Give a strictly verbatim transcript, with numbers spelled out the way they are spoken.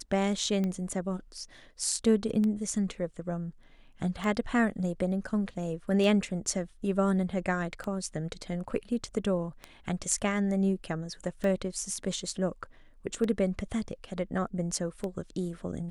its bare shins and sabots, stood in the centre of the room, and had apparently been in conclave when the entrance of Yvonne and her guide caused them to turn quickly to the door and to scan the newcomers with a furtive, suspicious look, which would have been pathetic had it not been so full of evil and